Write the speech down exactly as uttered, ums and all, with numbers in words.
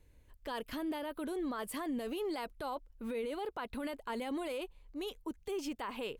कारखानदाराकडून माझा नवीन लॅपटॉप वेळेवर पाठवण्यात आल्यामुळे मी उत्तेजित आहे.